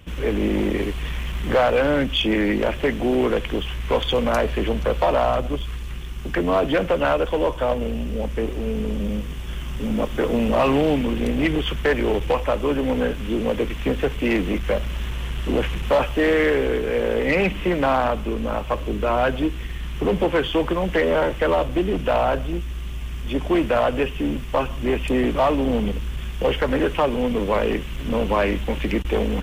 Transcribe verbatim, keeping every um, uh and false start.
ele garante e assegura que os profissionais sejam preparados, porque não adianta nada colocar um, uma, um, uma, um aluno em nível superior, portador de uma, de uma deficiência física, para ser é, ensinado na faculdade por um professor que não tem aquela habilidade de cuidar desse, desse aluno. Logicamente, esse aluno vai, não vai conseguir ter um